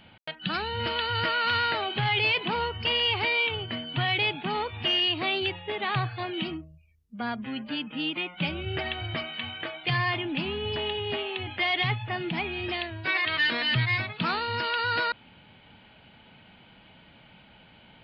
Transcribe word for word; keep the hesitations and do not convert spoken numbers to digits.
हाँ, बड़े धोखे हैं, बड़े धोखे हैं इस राह में। बाबूजी धीरे चलना, प्यार में जरा संभलना।